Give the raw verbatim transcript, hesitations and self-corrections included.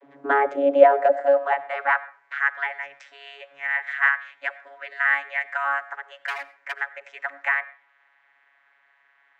มาทีเดียวก็คือเหมือนได้แบบพักหลายๆทีอย่างเงี้ยค่ะอย่างภูเวลาเงี้ยก็ตอนนี้ก็กำลังเป็นที่ต้องการ